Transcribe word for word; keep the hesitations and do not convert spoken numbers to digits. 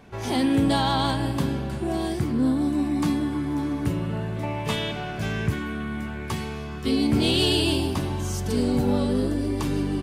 And I cry alone beneath still waters.